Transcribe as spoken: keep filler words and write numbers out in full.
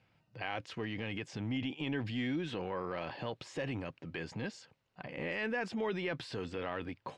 That's where you're going to get some meaty interviews or uh, help setting up the business. And that's more the episodes that are the